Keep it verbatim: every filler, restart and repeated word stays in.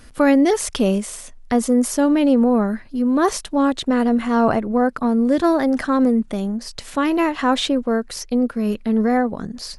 For in this case, as in so many more, you must watch Madam How at work on little and common things to find out how she works in great and rare ones.